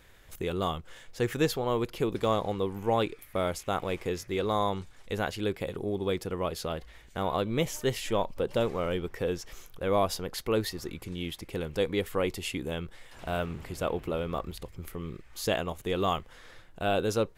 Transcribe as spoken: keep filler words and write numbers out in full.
for the alarm. So for this one I would kill the guy on the right first, that way, because the alarm is actually located all the way to the right side. Now I missed this shot, but don't worry, because there are some explosives that you can use to kill him. Don't be afraid to shoot them, because um, that will blow him up and stop him from setting off the alarm. Uh, there's a